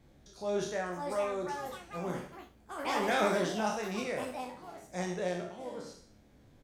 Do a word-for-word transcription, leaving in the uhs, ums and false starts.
closed down closed road. Down road. And we're, oh, no, there's nothing here. And then, and then all of a sudden,